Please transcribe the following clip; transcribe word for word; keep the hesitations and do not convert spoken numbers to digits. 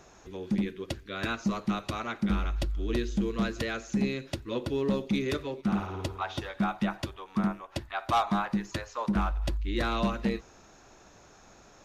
envolvido, ganha só tapa na cara. Por isso nós é assim, louco, louco e revoltado. Mas chega perto do mano, é pra mais de cem soldado, que a ordem